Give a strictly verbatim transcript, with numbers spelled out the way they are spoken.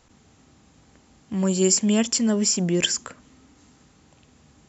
музей смерти новосибирск